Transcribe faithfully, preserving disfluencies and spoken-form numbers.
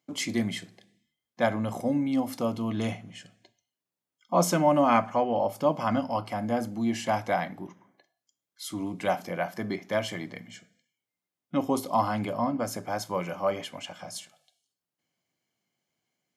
چیده میشد. درون خم میافتاد و له میشد. آسمان و ابرها و آفتاب همه آکنده از بوی شهد انگور بود. سرود رفته رفته بهتر شنیده میشد. نخست آهنگ آن و سپس واژه‌هایش مشخص شد.